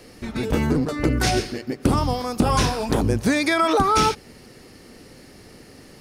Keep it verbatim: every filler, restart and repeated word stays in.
Come on and talk. I've been thinking a lot.